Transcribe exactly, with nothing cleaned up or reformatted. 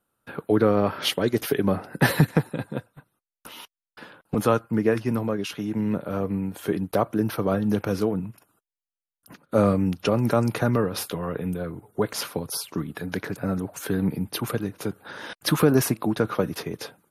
Oder schweiget für immer. Und so hat Miguel hier nochmal geschrieben, ähm, für in Dublin verweilende Personen. Ähm, John Gunn Camera Store in der Wexford Street entwickelt Analogfilm in zuverlässig, zuverlässig guter Qualität.